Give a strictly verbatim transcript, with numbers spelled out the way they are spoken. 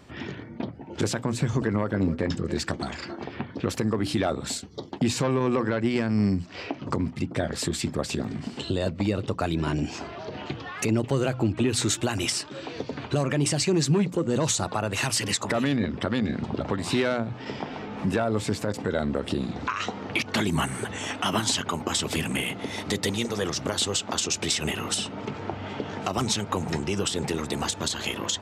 Les aconsejo que no hagan intento de escapar. Los tengo vigilados y solo lograrían complicar su situación. Le advierto, Calimán, que no podrá cumplir sus planes. La organización es muy poderosa para dejarse descubrir. Caminen, caminen. La policía ya los está esperando aquí. Ah, el Calimán avanza con paso firme, deteniendo de los brazos a sus prisioneros. Avanzan confundidos entre los demás pasajeros.